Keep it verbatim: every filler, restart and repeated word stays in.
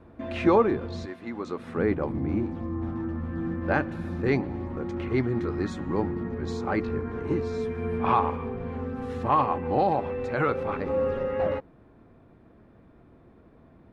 Curious if he was afraid of me. That thing that came into this room beside him is far, far more terrifying.